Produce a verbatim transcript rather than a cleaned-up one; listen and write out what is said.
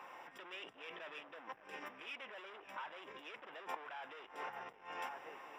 மட்டுமே ஏற்ற வேண்டும். வீடுகளில் அதை ஏற்றுதல் கூடாது.